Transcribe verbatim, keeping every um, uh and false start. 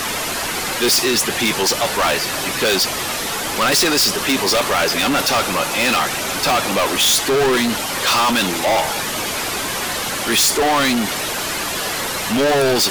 this is the people's uprising. Because when I say this is the people's uprising, I'm not talking about anarchy. I'm talking about restoring common law, restoring morals